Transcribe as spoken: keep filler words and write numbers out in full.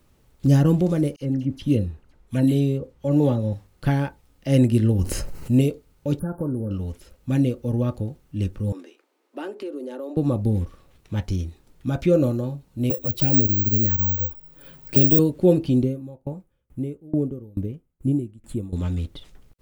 Nyarombo mane en gi pien mane onwang'o ka en gi luth ne ochako luwo luth mane orwako lep rombe. Bang' tero nyarombo mabor matin, mapio nono ne ochamo ringre nyarombo. Kendo kuom kinde moko ne owuondo rombe ni negi chiemo mamit.